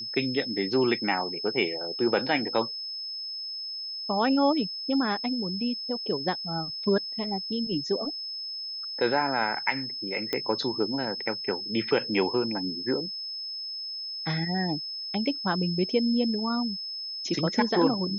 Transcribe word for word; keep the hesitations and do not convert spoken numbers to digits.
kinh nghiệm về du lịch nào để có thể ờ, tư vấn cho anh được không? Có anh ơi, nhưng mà anh muốn đi theo kiểu dạng ờ, phượt hay là đi nghỉ dưỡng? Thật ra là anh thì anh sẽ có xu hướng là theo kiểu đi phượt nhiều hơn là nghỉ dưỡng. À, anh thích hòa mình với thiên nhiên đúng không? Chỉ Chính có thư xác giãn và luôn. hồn